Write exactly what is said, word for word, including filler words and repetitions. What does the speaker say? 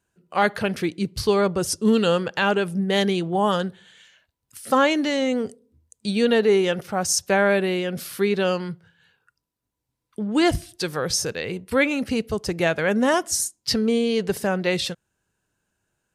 our country, e pluribus unum, out of many one, finding unity and prosperity and freedom with diversity, bringing people together. And that's, to me, the foundation.